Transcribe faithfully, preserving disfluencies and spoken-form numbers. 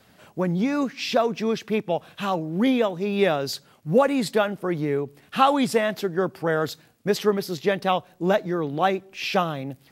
When you show Jewish people how real He is, what He's done for you, how He's answered your prayers, Mister and Missus Gentile, let your light shine.